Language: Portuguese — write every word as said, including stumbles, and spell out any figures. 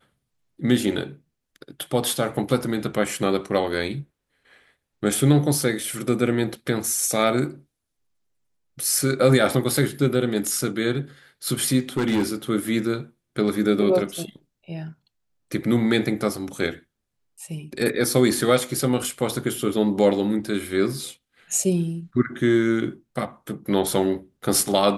Imagina, tu podes estar completamente apaixonada por alguém, mas tu não consegues verdadeiramente pensar se, aliás, não consegues verdadeiramente saber substituirias a tua vida pela vida da O outra outro. pessoa. Yeah. Tipo, no momento em que estás a morrer. Sim. É, é só isso. Eu acho que isso é uma resposta que as pessoas não abordam muitas vezes, Sim. porque, pá, porque não são cancelados